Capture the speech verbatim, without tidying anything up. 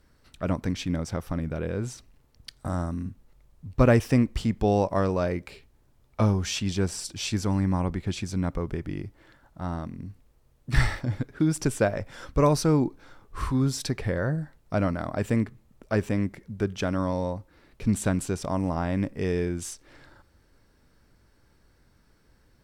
I don't think she knows how funny that is. Um, but I think people are like, oh, she just, she's only a model because she's a Nepo baby. Um, who's to say? But also, who's to care? I don't know. I think, I think the general consensus online is